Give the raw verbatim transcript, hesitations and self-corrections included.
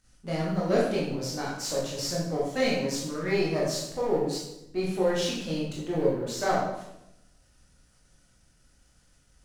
Then the lifting was not such a simple thing as Marie had supposed before she came to do it herself.